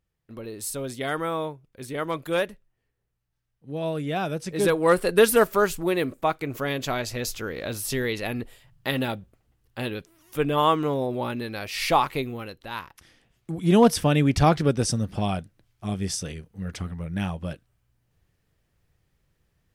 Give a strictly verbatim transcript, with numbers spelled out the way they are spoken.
But is, so is Jarmo? Is Jarmo good? Well, yeah, that's a good... Is it worth it? This is their first win in fucking franchise history as a series, and and a, and a phenomenal one and a shocking one at that. You know what's funny? We talked about this on the pod, obviously, we're talking about it now, but